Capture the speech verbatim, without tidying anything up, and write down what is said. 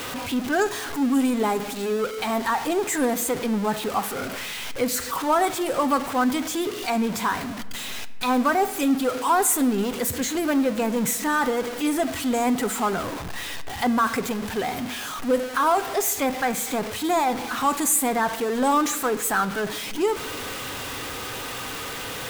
people who really like you and are interested in what you offer. It's quality over quantity anytime. And what I think you also need, especially when you're getting started, is a plan to follow, a marketing plan. Without a step-by-step plan, how to set up your launch, for example, you